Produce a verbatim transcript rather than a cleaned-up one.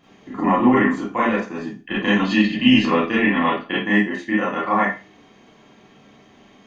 Kuna uurimused paljastasid, et need on siiski piisavalt erinevad, et neid võiks pidada kahe